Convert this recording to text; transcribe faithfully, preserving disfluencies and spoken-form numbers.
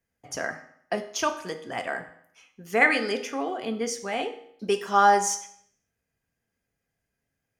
letter, a chocolate letter. Very literal in this way, because